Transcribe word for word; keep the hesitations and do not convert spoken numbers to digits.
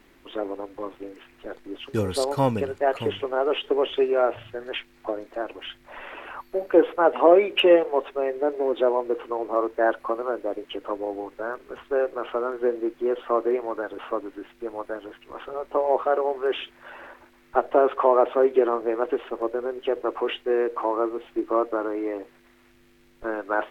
زبانم بازنویسی کرد. درست، کامل درکش رو نداشته باشه یا از سنش پایین تر باشه. اون قسمت هایی که مطمئنا نوجوان بتونه اونها رو درک کنه من در این کتاب آوردم، مثل مثلا زندگی ساده مدرس، ساده زیستی مدرس که مثلا تا آخر عمرش حتی از کاغذهای گران قیمت استفاده نمی‌کرد و پشت کاغذ سیگار برای